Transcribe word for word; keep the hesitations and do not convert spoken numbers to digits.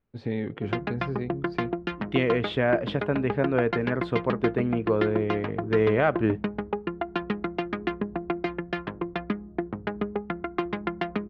Sí, que yo piense, sí, sí. Tie- ya, ya están dejando de tener soporte técnico de, de Apple.